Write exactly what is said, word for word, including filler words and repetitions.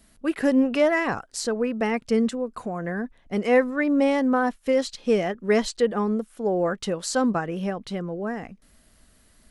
We couldn't get out, so we backed into a corner, and every man my fist hit rested on the floor till somebody helped him away.